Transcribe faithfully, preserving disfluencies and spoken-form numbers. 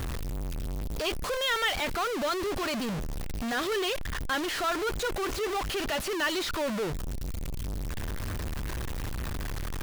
এক্ষুনি আমার অ্যাকাউন্ট বন্ধ করে দিন, না হলে আমি সর্বোচ্চ কর্তৃপক্ষের কাছে নালিশ করব।